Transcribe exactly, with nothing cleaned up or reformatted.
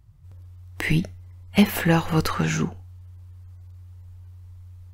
puis effleure votre joue.